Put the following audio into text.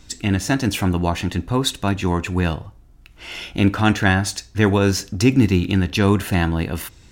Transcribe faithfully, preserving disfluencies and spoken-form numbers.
in a sentence from the Washington Post by George Will. In contrast, there was dignity in the Joad family of